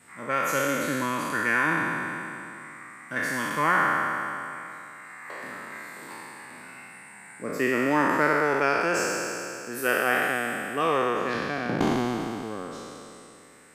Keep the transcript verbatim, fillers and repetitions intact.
about seventy-two miles per gallon. Excellent car. What's even more incredible about this is that I can lower the